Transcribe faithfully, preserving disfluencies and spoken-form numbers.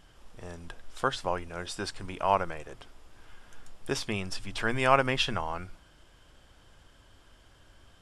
And first of all, you notice this can be automated. This means if you turn the automation on,